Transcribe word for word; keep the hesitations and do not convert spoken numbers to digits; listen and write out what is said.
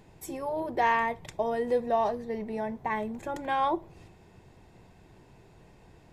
you that all the vlogs will be on time from now.